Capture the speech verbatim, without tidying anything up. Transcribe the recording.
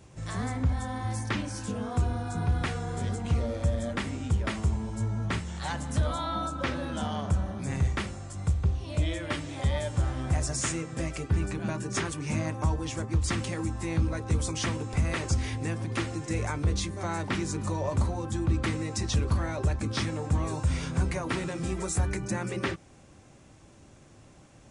I must be strong and carry on. I don't belong, man, here in heaven. As I sit back and think about the times we had, always rep your team, carry them like they were some shoulder pads. Never forget the day I met you five years ago. A cool dude getting attention to the crowd like a general. Hung out with him, he was like a diamond.